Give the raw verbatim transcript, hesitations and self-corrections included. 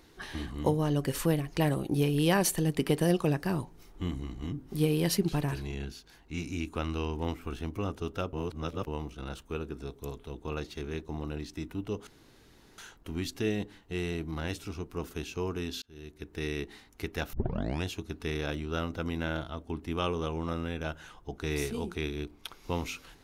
uh-huh. o a lo que fuera. Claro, llegué hasta la etiqueta del Colacao. Uh-huh. Llegué sin parar. Tenías... Y, y cuando, vamos, por ejemplo, a tu etapa, vamos, en la escuela que te tocó, tocó la H B como en el instituto, ¿tuviste eh, maestros o profesores eh, que te que te afectaron eso, que te ayudaron también a, a cultivarlo de alguna manera, o que, sí. o que vamos,